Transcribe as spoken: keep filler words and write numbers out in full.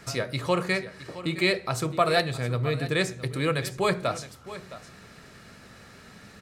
y Jorge, y que hace un par de años, en el dos mil veintitrés, estuvieron expuestas